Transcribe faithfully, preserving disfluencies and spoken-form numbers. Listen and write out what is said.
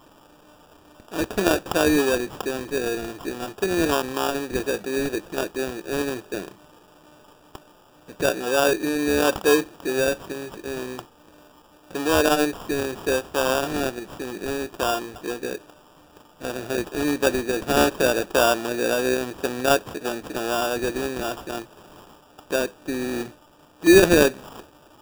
I cannot tell you that it's doing good. I'm putting it on mine because I believe it's not doing anything. It's gotten a lot of email directions and from what I'm doing so far, I haven't seen any problems with it. I haven't heard anybody that has had a problem with it other than some nuts that once in a while I get in on. But the gearheads